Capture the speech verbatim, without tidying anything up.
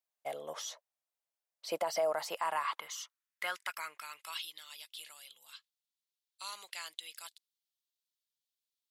Ellus. Sitä seurasi ärähdys, telttakankaan kahinaa ja kiroilua. Aamu kääntyi kat...